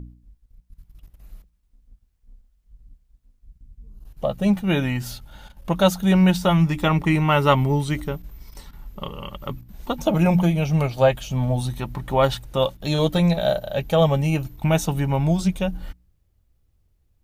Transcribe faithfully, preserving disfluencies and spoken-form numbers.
Pá, tenho que ver isso. Por acaso queria-me este ano dedicar um bocadinho mais à música. Uh, Pode abrir um bocadinho os meus leques de música, porque eu acho que tô, eu tenho aquela mania de que começo a ouvir uma música